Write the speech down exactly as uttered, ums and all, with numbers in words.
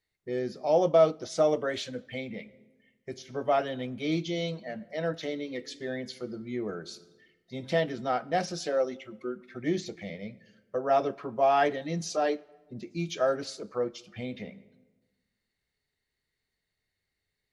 is all about the celebration of painting. It's to provide an engaging and entertaining experience for the viewers. The intent is not necessarily to pr- produce a painting, but rather provide an insight into each artist's approach to painting.